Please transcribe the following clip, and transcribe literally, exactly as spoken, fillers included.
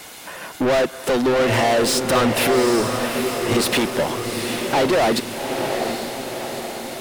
what the Lord has done through his people. I do. I just